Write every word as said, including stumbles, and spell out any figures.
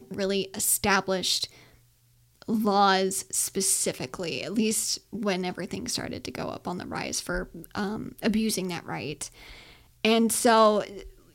really established laws specifically, at least when everything started to go up on the rise for um, abusing that right. And so